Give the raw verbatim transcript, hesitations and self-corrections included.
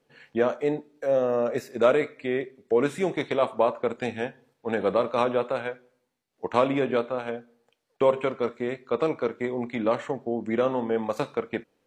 या इन इस इदारे के पॉलिसियों के खिलाफ बात करते हैं, उन्हें गद्दार कहा जाता है, उठा लिया जाता है, टॉर्चर करके, कत्ल करके, उनकी लाशों को वीरानों में मसख करके